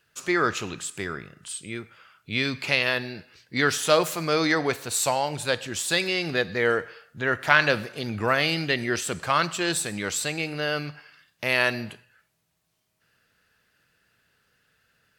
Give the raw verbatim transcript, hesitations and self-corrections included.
spiritual experience. You, you can, you're so familiar with the songs that you're singing that they're, they're kind of ingrained in your subconscious and you're singing them. And